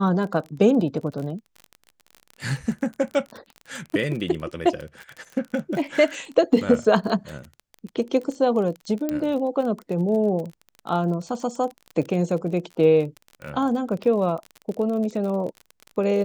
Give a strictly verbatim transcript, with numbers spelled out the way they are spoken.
あ、なんか便利ってことね。便利にまとめちゃう。だってまあ、さ、うん、結局さ、ほら、自分でうん、動かなくても、あの、さささって検索できて、うん、あ、なんか今日はここのお店のこれ